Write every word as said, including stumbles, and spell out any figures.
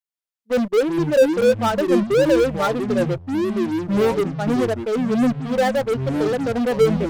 உன் பேசுகிற செயல்பாடு உன் வேலையை பாதிக்கிறது. மேலும் பணியிடத்தை இன்னும் சீராக வைத்துக் கொள்ள தொடங்க வேண்டும்.